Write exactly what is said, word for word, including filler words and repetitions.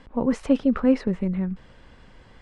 What was taking place within him?